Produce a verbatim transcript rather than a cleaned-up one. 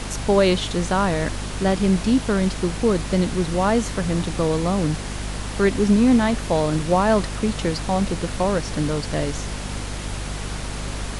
His boyish desire led him deeper into the wood than it was wise for him to go alone, for it was near nightfall and wild creatures haunted the forest in those days.